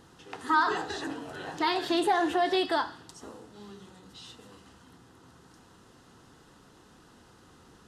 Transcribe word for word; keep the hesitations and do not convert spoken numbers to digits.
好，来，谁想说这个？